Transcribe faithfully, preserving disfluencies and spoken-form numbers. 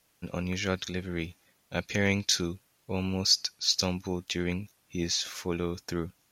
an unusual delivery, appearing to almost stumble during his follow-through.